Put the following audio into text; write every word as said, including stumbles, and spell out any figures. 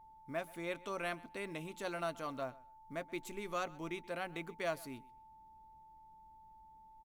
ਮੈਂ ਫਿਰ ਤੋਂ ਰੈਂਪ 'ਤੇ ਨਹੀਂ ਚੱਲਣਾ ਚਾਹੁੰਦਾ। ਮੈਂ ਪਿਛਲੀ ਵਾਰ ਬੁਰੀ ਤਰ੍ਹਾਂ ਡਿੱਗ ਪਿਆ ਸੀ।